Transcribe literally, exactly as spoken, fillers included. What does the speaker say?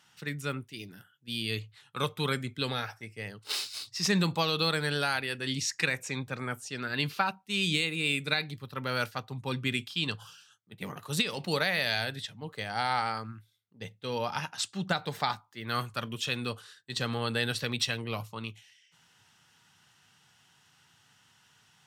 frizzantina, di rotture diplomatiche. Si sente un po' l'odore nell'aria degli screzi internazionali. Infatti ieri Draghi potrebbe aver fatto un po' il birichino, mettiamola così, oppure eh, diciamo che ha detto, ha sputato fatti, no? Traducendo, diciamo, dai nostri amici anglofoni.